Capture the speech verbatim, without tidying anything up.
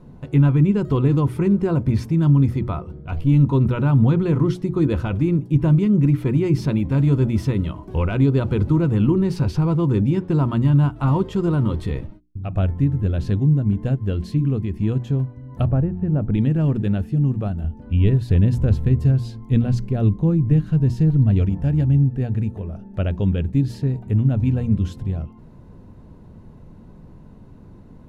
en Avenida Toledo frente a la piscina municipal. Aquí encontrará mueble rústico y de jardín y también grifería y sanitario de diseño. Horario de apertura de lunes a sábado de diez de la mañana a ocho de la noche. A partir de la segunda mitad del siglo dieciocho, aparece la primera ordenación urbana, y es en estas fechas en las que Alcoi deja de ser mayoritariamente agrícola para convertirse en una vila industrial.